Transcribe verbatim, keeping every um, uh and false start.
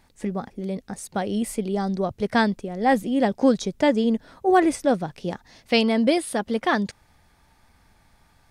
fil-waqt li l-inqas pajjiż li għandu applikanti għall-ażil għal kull ċittadin huwa l-Slovakkja fejn hemm biss applikant